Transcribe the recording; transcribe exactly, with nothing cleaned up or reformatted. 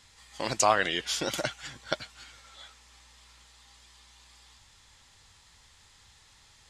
I'm not talking to you.